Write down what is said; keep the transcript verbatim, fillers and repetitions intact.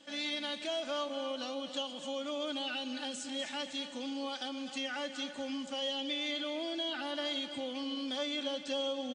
الذين كفروا لو تغفلون عن أسلحتكم وأمتعتكم فيميلون عليكم ميلة